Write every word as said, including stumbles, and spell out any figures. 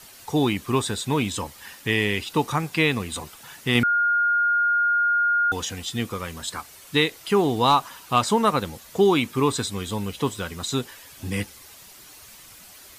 行為プロセスの依存、えー、人関係の依存と、えー、初日に伺いました。で、今日はあその中でも行為プロセスの依存の一つでありますネッ